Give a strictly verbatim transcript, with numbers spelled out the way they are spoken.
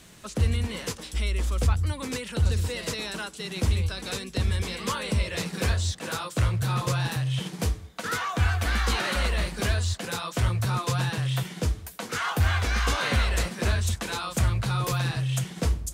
Ástinni net, heyri fólk fagn og mér hröllu fer þegar allir í kring taka undir með mér. Má ég heyra ykkur öskra áfram K R? Ég vil heyra ykkur öskra áfram K R.